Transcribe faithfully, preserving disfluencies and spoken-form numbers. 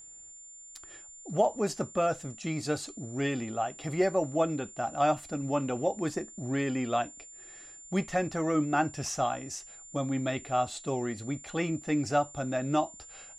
What was the birth of Jesus really like? Have you ever wondered that? I often wonder, what was it really like? We tend to romanticize when we make our stories. We clean things up and they're not